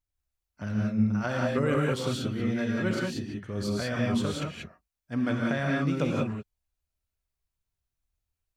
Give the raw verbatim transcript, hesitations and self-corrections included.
And I am very fortunate to be in a university because I am a researcher. I am a legal